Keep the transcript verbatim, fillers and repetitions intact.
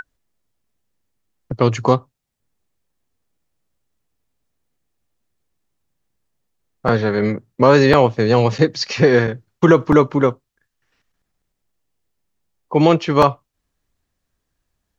T'as perdu quoi? Ah, j'avais... Bah, vas-y, viens, on refait, viens, on refait, parce que... Pull up, pull up, pull up. Comment tu vas?